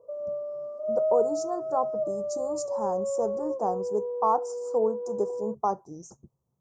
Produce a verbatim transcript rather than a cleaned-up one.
The original property changed hands several times with parts sold to different parties.